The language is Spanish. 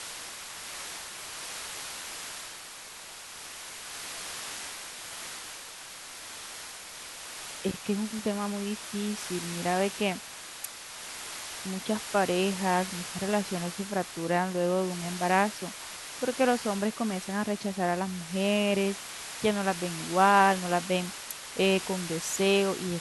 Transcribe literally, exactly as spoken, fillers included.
Es que es un tema muy difícil. Mira, ve que muchas parejas, muchas relaciones se fracturan luego de un embarazo, porque los hombres comienzan a rechazar a las mujeres, ya no las ven igual, no las ven eh, con deseo, y